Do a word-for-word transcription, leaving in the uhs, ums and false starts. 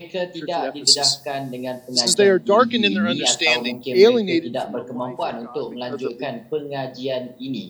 Since they are darkened in their understanding, alienated from the life of God because of